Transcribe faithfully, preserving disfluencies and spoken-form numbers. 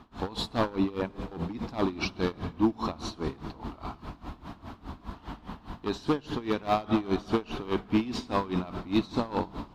postao je obitalište Duha Svetoga. Jer sve što je radio i sve što je pisao i napisao,